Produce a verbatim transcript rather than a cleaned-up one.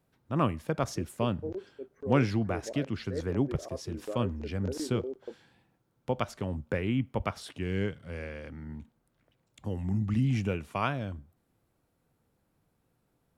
Non, non, il le fait parce que c'est le fun. Moi, je joue au basket ou je fais du vélo parce que c'est le fun. J'aime ça. Pas parce qu'on me paye, pas parce que euh, on m'oblige de le faire.